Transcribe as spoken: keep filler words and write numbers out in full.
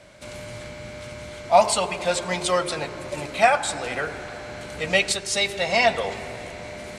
Also, because GreenZorb's an, an encapsulator, it makes it safe to handle.